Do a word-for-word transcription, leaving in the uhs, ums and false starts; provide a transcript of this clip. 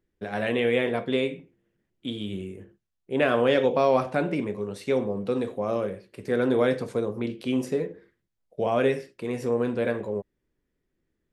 a la N B A en la Play y, y nada, me había copado bastante y me conocía un montón de jugadores. Que estoy hablando igual, esto fue dos mil quince, jugadores que en ese momento eran como